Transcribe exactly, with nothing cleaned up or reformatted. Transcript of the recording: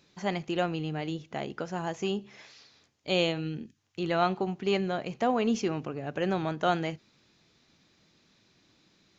en estilo minimalista y cosas así, em, y lo van cumpliendo. Está buenísimo porque aprendo un montón de